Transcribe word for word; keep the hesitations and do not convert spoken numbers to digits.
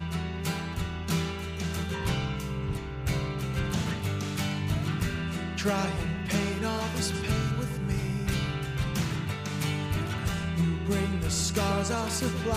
Try and paint all this pain with me. You bring the scars I'll supply.